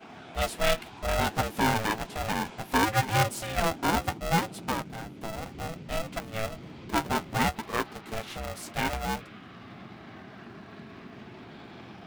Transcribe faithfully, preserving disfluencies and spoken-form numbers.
This week, we're at the Fire Laboratory. The founder and C E O of Lightspeaker doing an interview about web application scaling